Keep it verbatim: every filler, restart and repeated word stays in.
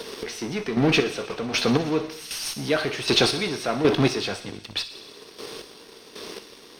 сидит и мучается, потому что, ну вот, я хочу сейчас увидеться, а мы, вот мы сейчас не видимся.